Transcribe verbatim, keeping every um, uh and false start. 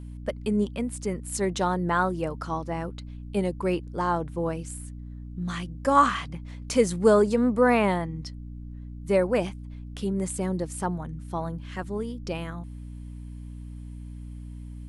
but in the instant Sir John Malyoe called out, in a great loud voice, "My God, 'tis William Brand!" Therewith came the sound of someone falling heavily down.